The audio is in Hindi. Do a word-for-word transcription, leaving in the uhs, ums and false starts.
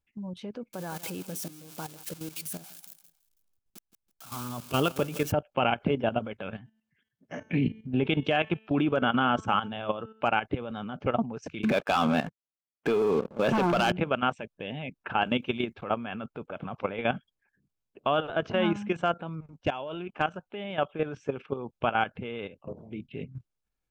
मुझे तो पराठे ही पसंद है पालक पनीर के साथ। हाँ, पालक पनीर के साथ पराठे ज़्यादा बेटर है। लेकिन क्या है कि पूड़ी बनाना आसान है और पराठे बनाना थोड़ा मुश्किल का काम है। तो वैसे हाँ हाँ। पराठे बना सकते हैं, खाने के लिए थोड़ा मेहनत तो करना पड़ेगा। और अच्छा, इसके हाँ, साथ हम चावल भी खा सकते हैं या फिर सिर्फ पराठे और लीचे?